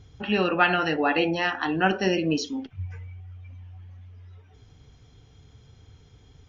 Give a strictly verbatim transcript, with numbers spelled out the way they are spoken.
Núcleo urbano de Guareña, al norte del mismo.